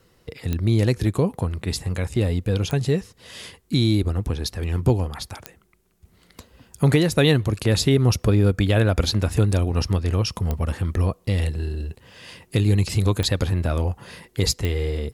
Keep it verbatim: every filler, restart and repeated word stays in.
El Mi eléctrico con Cristian García y Pedro Sánchez, y bueno, pues este ha venido un poco más tarde. Aunque ya está bien, porque así hemos podido pillar en la presentación de algunos modelos, como por ejemplo el, el Ioniq cinco que se ha presentado este,